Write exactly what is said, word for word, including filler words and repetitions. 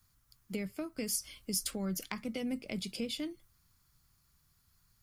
Their focus is towards academic education.